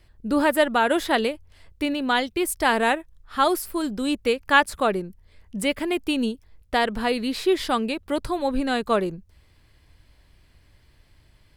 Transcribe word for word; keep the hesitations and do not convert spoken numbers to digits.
দুহাজার বারো সালে, তিনি মাল্টি স্টারার হাউসফুল দুইতে কাজ করেন, যেখানে তিনি তার ভাই ঋষির সঙ্গে প্রথম অভিনয় করেন।